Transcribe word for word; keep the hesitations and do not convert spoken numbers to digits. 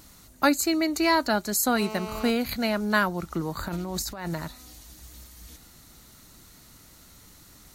Wyt ti'n mynd i adael dy swydd am chwech neu am nawr gloch ar nos Wener?